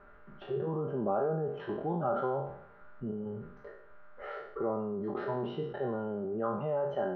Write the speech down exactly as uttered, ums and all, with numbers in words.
제도를 좀 마련해 주고 나서 음, 그런 육성 시스템을 운영해야 하지 않나.